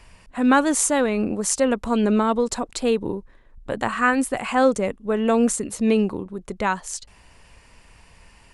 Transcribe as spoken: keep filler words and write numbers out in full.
Her mother's sewing was still upon the marble-top table, but the hands that held it were long since mingled with the dust.